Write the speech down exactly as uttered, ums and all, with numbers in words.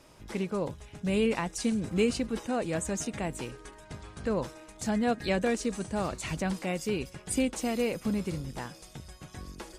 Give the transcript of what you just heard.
그리고 매일 아침 네 시부터 여섯 시까지, 또 저녁 여덟 시부터 자정까지 세 차례 보내드립니다.